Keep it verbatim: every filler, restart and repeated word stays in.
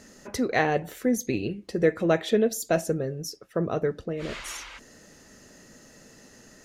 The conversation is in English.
to add Frisbee to their collection of specimens from other planets.